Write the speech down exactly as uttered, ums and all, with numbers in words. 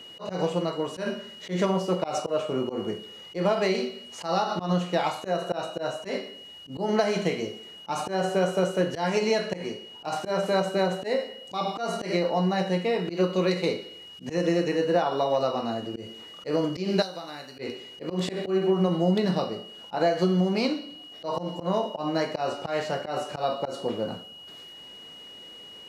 কথা ঘোষণা করছেন সেই সমস্ত কাজ করা শুরু করবে। এভাবেই সালাত মানুষকে আস্তে আস্তে আস্তে আস্তে গুমরাহি থেকে, আস্তে আস্তে আস্তে আস্তে জাহিলিয়াত থেকে, আস্তে আস্তে আস্তে আস্তে পাপ কাজ থেকে, অন্যায় থেকে বিরত রেখে ধীরে ধীরে ধীরে ধীরে আল্লাহওয়ালা বানায় দিবে এবং দিনদার বানায় দিবে এবং সে পরিপূর্ণ মুমিন হবে। আর একজন মুমিন তখন কোনো অন্যায় কাজ, ফাহিশা কাজ, খারাপ কাজ করবে না।